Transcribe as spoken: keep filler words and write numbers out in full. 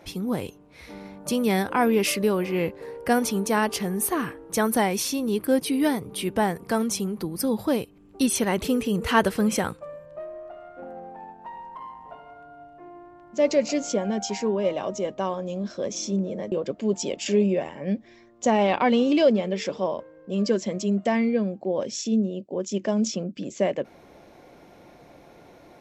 评委。今年二月十六日，钢琴家陈萨将在悉尼歌剧院举办钢琴独奏会，一起来听听他的分享。在这之前呢，其实我也了解到您和悉尼呢有着不解之缘。在二零一六年的时候，您就曾经担任过悉尼国际钢琴比赛的